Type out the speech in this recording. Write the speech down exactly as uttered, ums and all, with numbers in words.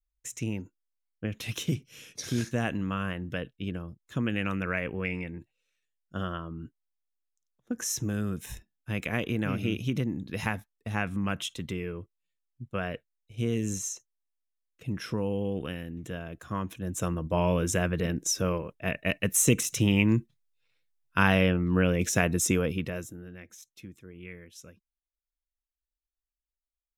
sixteen. We have to keep keep that in mind. But you know, coming in on the right wing and um, looks smooth. Like I, you know, mm-hmm. he he didn't have have much to do, but his control and uh, confidence on the ball is evident. So at, at sixteen, I am really excited to see what he does in the next two, three years. Like